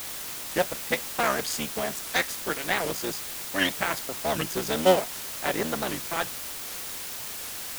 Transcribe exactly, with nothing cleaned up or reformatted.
Get the Pick five sequence, expert analysis, grand past performances, and more at In the Money Pod.